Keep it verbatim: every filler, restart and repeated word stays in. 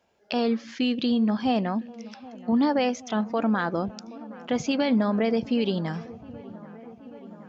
El fibrinógeno, una vez transformado, recibe el nombre de fibrina.